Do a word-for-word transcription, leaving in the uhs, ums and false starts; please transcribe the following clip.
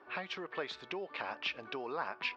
How to replace the door catch and door latch